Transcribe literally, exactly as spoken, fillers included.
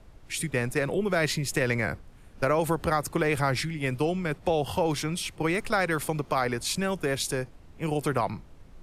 studenten en onderwijsinstellingen. Daarover praat collega Julien Dom met Paul Gozens, projectleider van de pilot sneltesten in Rotterdam.